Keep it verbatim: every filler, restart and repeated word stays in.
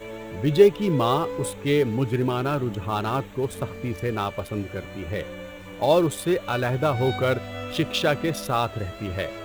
विजय की माँ उसके मुजरिमाना रुझानात को सख्ती से नापसंद करती है और उससे अलहदा होकर शिक्षा के साथ रहती है।